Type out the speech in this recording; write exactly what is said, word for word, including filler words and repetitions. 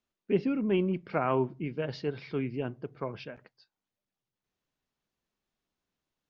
Beth yw'r meini prawf i fesur llwyddiant y prosiect?